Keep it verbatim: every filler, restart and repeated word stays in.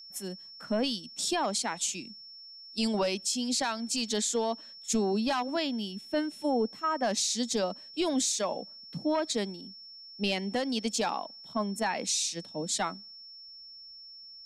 子可以跳下去，因为经上记着说，主要为你吩咐他的使者用手托着你，免得你的脚碰在石头上。